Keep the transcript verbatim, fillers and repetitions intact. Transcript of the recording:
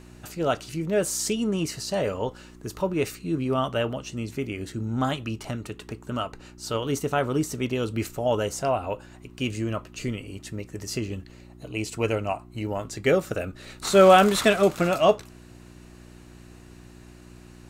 I feel like if you've never seen these for sale, there's probably a few of you out there watching these videos who might be tempted to pick them up. So at least if I release the videos before they sell out, it gives you an opportunity to make the decision at least whether or not you want to go for them. So I'm just going to open it up.